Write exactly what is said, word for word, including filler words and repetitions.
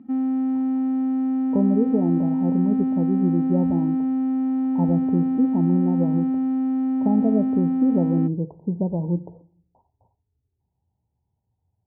Omu Uganda harimu ebika bibiri by'abantu, Abatuusi hamwe n'Abahutu, kandi Abatuusi baboneire kukiza Abahutu.